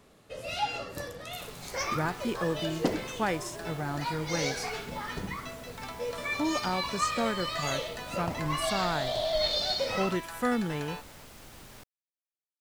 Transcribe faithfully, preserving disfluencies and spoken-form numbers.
Wrap the obi twice around your waist. Pull out the starter part from inside. Hold it firmly